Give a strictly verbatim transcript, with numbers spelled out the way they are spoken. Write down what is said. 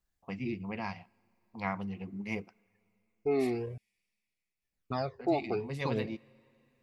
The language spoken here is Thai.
ไปที่อื่นก็ไม่ได้อะงานมันอยู่ในกรุงเทพอะอืมแล้วแล้วพวกขนที่อื่นไม่ใช่ส่งว่าจะดี